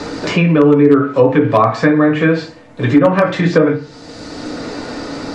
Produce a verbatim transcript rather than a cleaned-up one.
seventeen millimeter open box end wrenches. And if you don't have two seventeen